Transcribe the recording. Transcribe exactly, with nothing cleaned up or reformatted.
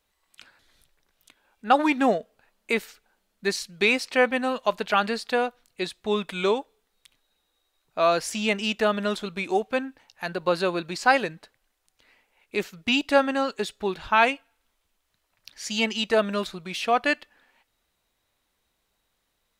Now we know if this base terminal of the transistor is pulled low, uh, C and E terminals will be open and the buzzer will be silent. If B terminal is pulled high, C and E terminals will be shorted